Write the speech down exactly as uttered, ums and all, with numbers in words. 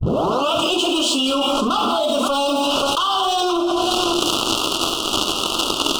Let me introduce to you my very good friend, Alan.